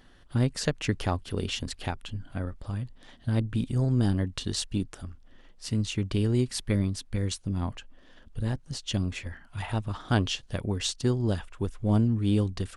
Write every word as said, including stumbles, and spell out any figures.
"I accept your calculations, Captain," I replied, "and I'd be ill-mannered to dispute them, since your daily experience bears them out. But at this juncture, I have a hunch that we're still left with one real difficulty.